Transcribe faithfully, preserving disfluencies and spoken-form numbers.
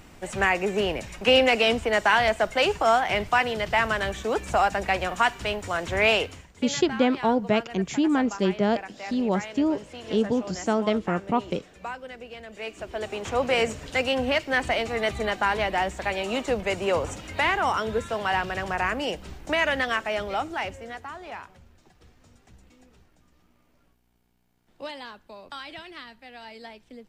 Magazine. Game na game si Natalia sa playful and funny na tema ng shoot, suot ang kanyang hot pink lingerie. He shipped them all back and three months later, he was still able to sell them for a profit. Bago na bigyan ng break sa Philippine showbiz, naging hit na sa internet si Natalia dahil sa kanyang YouTube videos. Pero ang gustong malaman ng marami, meron na nga kayang love life si Natalia. Wala po. I don't have, pero I like Philippine.